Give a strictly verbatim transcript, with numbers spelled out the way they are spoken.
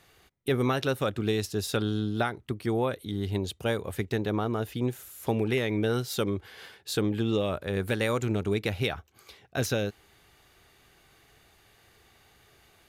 Jeg var meget glad for, at du læste så langt du gjorde i hendes brev, og fik den der meget, meget fine formulering med, som, som lyder, øh, hvad laver du, når du ikke er her? Altså,